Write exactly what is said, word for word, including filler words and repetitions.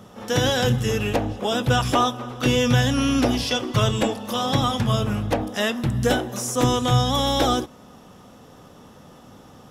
وبحق من شق القمر أبدأ صلاة